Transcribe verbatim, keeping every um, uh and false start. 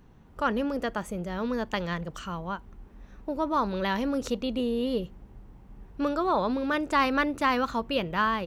ก่อนที่มึงจะตัดสินใจว่ามึงจะแต่งงานกับเขาอะกูก็บอกมึงแล้วให้มึงคิดดีๆมึงก็บอกว่ามึงมั่นใจมั่นใจว่าเขาเปลี่ยนได้